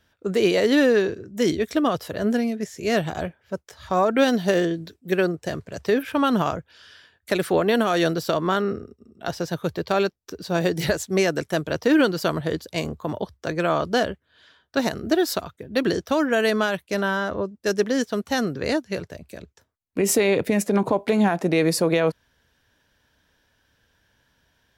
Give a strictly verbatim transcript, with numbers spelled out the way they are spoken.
Och det är ju, det är ju klimatförändringen vi ser här. För att har du en höjd grundtemperatur som man har, Kalifornien har ju under sommaren, alltså sedan sjuttiotalet, så har deras medeltemperatur under sommaren höjts en komma åtta grader. Då händer det saker. Det blir torrare i markerna och det, det blir som tändved helt enkelt. Vi ser, finns det någon koppling här till det vi såg i